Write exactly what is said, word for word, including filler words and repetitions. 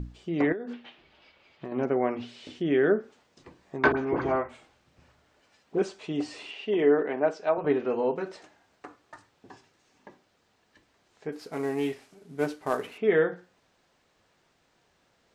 here, and another one here, and then we have this piece here, and that's elevated a little bit. Fits underneath this part here.